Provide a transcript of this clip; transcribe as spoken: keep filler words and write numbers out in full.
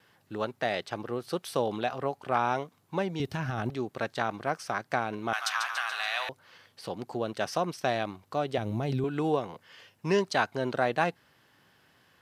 ล้วนแต่ชำรุดทรุดโทรมและรกร้างไม่มีทหารอยู่ประจำรักษาการมาช้านานแล้วสมควรจะซ่อมแซมก็ยังไม่ลุล่วงเนื่องจากเงินรายได้